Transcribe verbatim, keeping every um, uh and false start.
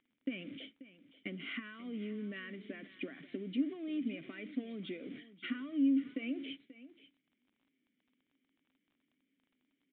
think and how you manage that stress. So would you believe me if I told you how you think